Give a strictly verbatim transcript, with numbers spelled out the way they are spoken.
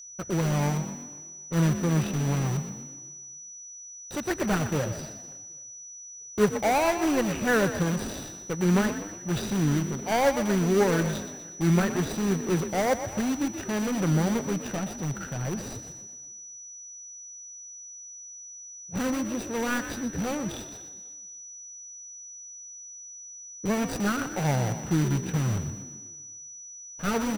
well and in finishing well. So think about this. If all the inheritance that we might receive, and all the rewards we might receive is all predetermined the moment we trust in Christ, why don't we just relax and coast? Well, it's not all predetermined. How we